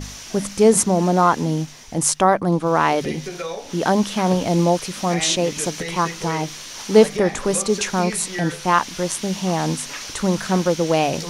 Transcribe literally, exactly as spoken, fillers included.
With dismal monotony and startling variety, the uncanny and multiform shapes of the cacti lift their twisted trunks and fat, bristly hands to encumber the way.